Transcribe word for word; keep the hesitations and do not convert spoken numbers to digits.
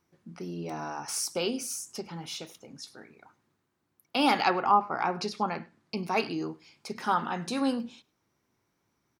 the uh, space to kind of shift things for you. And I would offer, I would just want to invite you to come. I'm doing